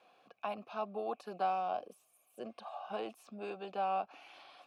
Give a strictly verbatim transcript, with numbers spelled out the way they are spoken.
ein paar Boote da, es sind Holzmöbel da.